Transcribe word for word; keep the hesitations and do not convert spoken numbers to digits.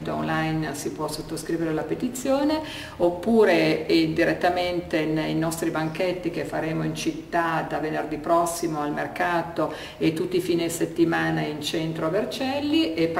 Online si può sottoscrivere la petizione oppure eh, direttamente nei nostri banchetti che faremo in città da venerdì prossimo al mercato e tutti i fine settimana in centro a Vercelli. E